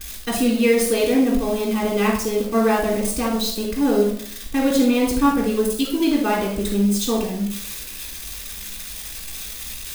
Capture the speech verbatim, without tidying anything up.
A few years later, Napoleon had enacted, or rather established, a code by which a man's property was equally divided between his children.